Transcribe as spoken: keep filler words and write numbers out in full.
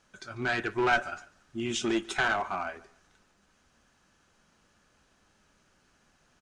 are made of leather, usually cowhide.